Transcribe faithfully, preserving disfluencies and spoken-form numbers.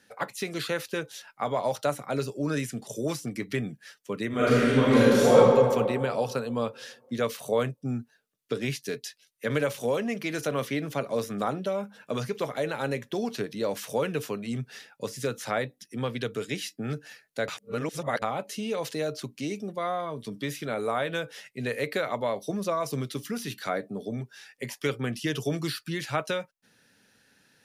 Aktiengeschäfte, aber auch das alles ohne diesen großen Gewinn, vor dem er immer wieder träumt und von dem er auch dann immer wieder Freunden berichtet. Ja, mit der Freundin geht es dann auf jeden Fall auseinander, aber es gibt auch eine Anekdote, die auch Freunde von ihm aus dieser Zeit immer wieder berichten. Da kam eine Party, auf der er zugegen war und so ein bisschen alleine in der Ecke, aber rumsaß und mit so Flüssigkeiten rum experimentiert, rumgespielt hatte.